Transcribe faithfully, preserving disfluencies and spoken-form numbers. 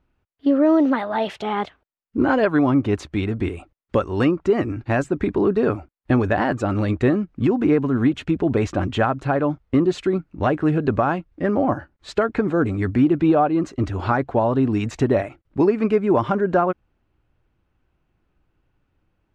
You ruined my life, Dad. Not everyone gets B two B, but LinkedIn has the people who do. And with ads on LinkedIn, you'll be able to reach people based on job title, industry, likelihood to buy, and more. Start converting your B two B audience into high-quality leads today. We'll even give you a one hundred dollars